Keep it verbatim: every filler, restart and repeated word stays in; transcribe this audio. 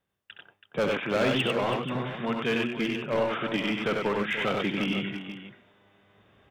Das gleiche Ordnungsmodell gilt auch für die Lissabon-Strategie.